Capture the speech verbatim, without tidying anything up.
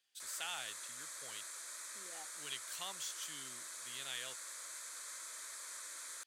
aside, to your point, yeah. when it comes to the N I L